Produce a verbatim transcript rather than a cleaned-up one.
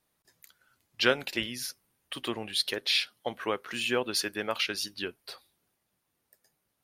John Cleese, tout au long du sketch, emploie plusieurs de ces démarches idiotes.